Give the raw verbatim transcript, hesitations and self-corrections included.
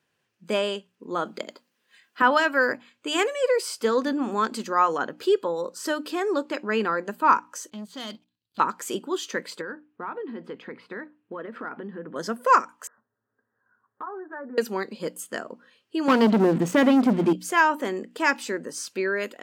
They loved it. However, the animators still didn't want to draw a lot of people, so Ken looked at Reynard the fox and said, fox equals trickster, Robin Hood's a trickster, what if Robin Hood was a fox? All his ideas weren't hits, though. He wanted to move the setting to the Deep South and capture the spirit